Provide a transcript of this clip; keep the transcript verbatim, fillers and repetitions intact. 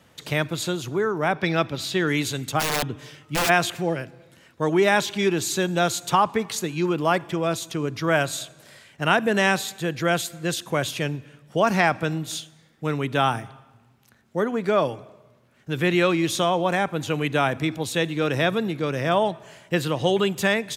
campuses, we're wrapping up a series entitled You Ask For It, where we ask you to send us topics that you would like to us to address. And I've been asked to address this question: what happens when we die? Where do we go? In the video you saw, what happens when we die? People said you go to heaven, you go to hell. Is it a holding tank?